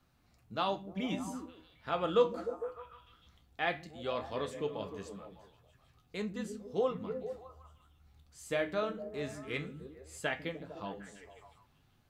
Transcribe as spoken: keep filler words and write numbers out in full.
Now, please have a look at your horoscope of this month. In this whole month, Saturn is in second house.